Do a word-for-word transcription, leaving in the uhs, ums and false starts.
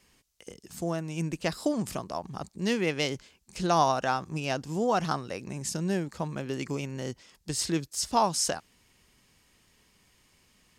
få en indikation från dem att nu är vi klara med vår handläggning, så nu kommer vi gå in i beslutsfasen.